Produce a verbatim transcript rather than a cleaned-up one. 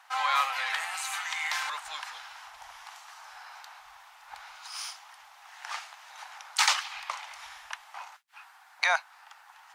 Go out of there. Real flu flu. Go.